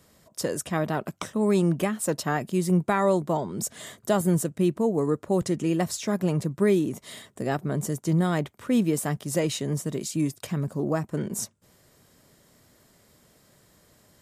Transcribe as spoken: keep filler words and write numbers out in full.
Has carried out a chlorine gas attack using barrel bombs. Dozens of people were reportedly left struggling to breathe. The government has denied previous accusations that it's used chemical weapons.